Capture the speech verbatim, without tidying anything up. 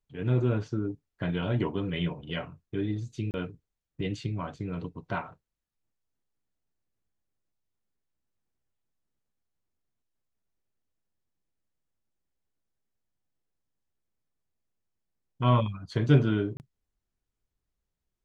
觉得那个真的是感觉好像有跟没有一样，尤其是金额年轻嘛，金额都不大。那前阵子